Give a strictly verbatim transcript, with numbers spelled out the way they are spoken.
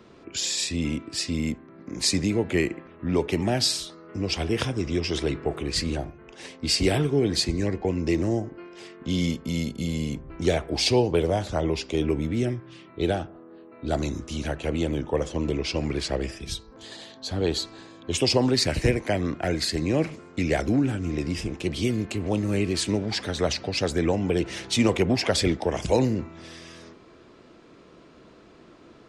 Si, si, si digo que lo que más nos aleja de Dios es la hipocresía, y si algo el Señor condenó y, y, y, y acusó, ¿verdad?, a los que lo vivían, era la mentira que había en el corazón de los hombres a veces. ¿Sabes? Estos hombres se acercan al Señor y le adulan y le dicen: qué bien, qué bueno eres, no buscas las cosas del hombre, sino que buscas el corazón.